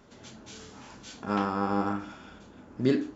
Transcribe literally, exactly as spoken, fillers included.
uh bil~